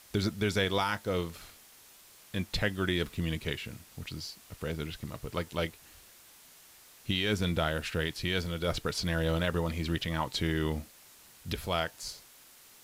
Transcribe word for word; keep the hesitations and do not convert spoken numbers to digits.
there's a, there's a lack of integrity of communication, which is a phrase I just came up with. Like like he is in dire straits. He is in a desperate scenario, and everyone he's reaching out to deflects.